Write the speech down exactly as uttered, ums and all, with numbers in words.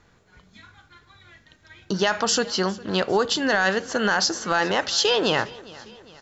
я пошутил мне очень нравится наше с вами общение